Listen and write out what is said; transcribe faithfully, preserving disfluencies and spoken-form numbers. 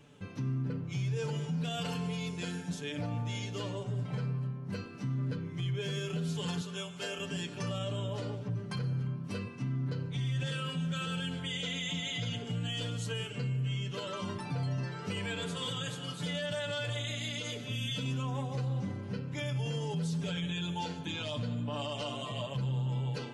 y de un carmín encendido, mi verso es de un verde claro, y de un carmín encendido, mi verso es un cielo herido que busca en el monte amparo.